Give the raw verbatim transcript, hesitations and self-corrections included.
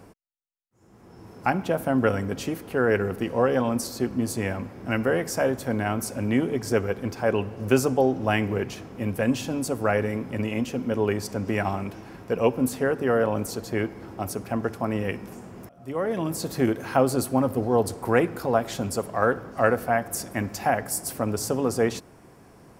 I'm Jeff Emberling, the Chief Curator of the Oriental Institute Museum, and I'm very excited to announce a new exhibit entitled Visible Language: Inventions of Writing in the Ancient Middle East and Beyond, that opens here at the Oriental Institute on September twenty-eighth. The Oriental Institute houses one of the world's great collections of art, artifacts, and texts from the civilization